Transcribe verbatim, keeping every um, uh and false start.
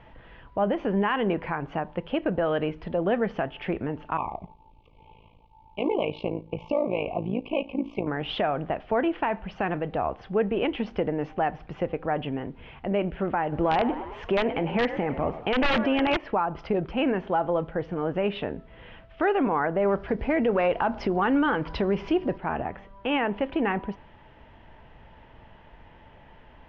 While this is not a new concept, the capabilities to deliver such treatments are. In relation, a survey of U K consumers showed that forty-five percent of adults would be interested in this lab-specific regimen, and they'd provide blood, skin, and hair samples and or D N A swabs to obtain this level of personalization. Furthermore, they were prepared to wait up to one month to receive the products, and fifty-nine percent